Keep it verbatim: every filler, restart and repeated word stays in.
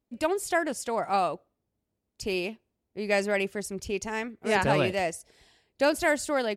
don't start a store. Oh, tea. Are you guys ready for some tea time? I'm yeah. going to tell you this. Don't start a store like